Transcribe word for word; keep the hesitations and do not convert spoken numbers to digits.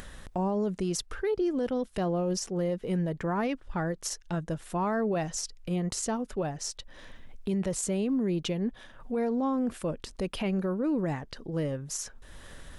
All of these pretty little fellows live in the dry parts of the far west and southwest, in the same region where Longfoot the kangaroo rat lives.